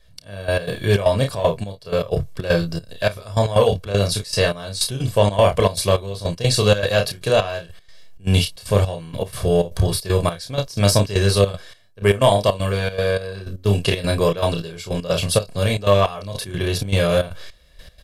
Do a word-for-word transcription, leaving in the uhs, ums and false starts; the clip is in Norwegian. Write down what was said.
Uh, Uranik har på en måte opplevd jeg, han har jo opplevd den suksessen her en stund, for han har vært på landslaget og sånne ting, så det, jeg tror ikke det er nytt for han å få positiv oppmerksomhet, men samtidig så det blir noe annet da når du dunker inn en goal i andre divisjon der som sytten-åring, da er det naturligvis mye